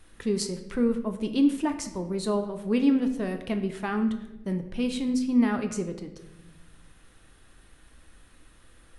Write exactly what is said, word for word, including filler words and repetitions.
Conclusive proof of the inflexible resolve of William the Third can be found than the patience he now exhibited.